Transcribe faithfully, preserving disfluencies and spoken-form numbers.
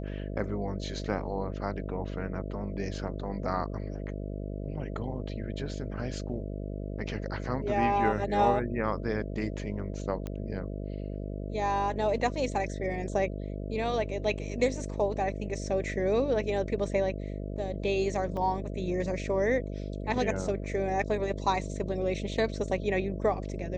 everyone's just like, oh, I've had a girlfriend, I've done this, I've done that. I'm like, oh my God, you were just in high school. Like, I, I can't believe Yeah, you're I you're know. already out there dating and stuff. Yeah. Yeah, no, it definitely is that experience. Like, you know, like it, like there's this quote that I think is so true. Like, you know, people say like the days are long, but the years are short. I feel like that's Yeah. so true, and that like really applies to sibling relationships. So it's like, you know, you grow up together.